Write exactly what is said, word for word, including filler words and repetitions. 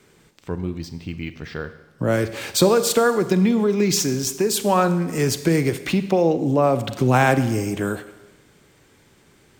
for movies and T V for sure. Right. So let's start with the new releases. This one is big. If people loved Gladiator,